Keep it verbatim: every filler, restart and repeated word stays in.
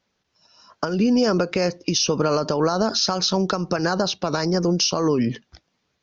En línia amb aquest i sobre la teulada s'alça un campanar d'espadanya d'un sol ull.